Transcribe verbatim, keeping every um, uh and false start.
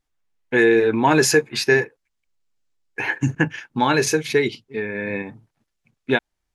Ee, maalesef işte maalesef şey e,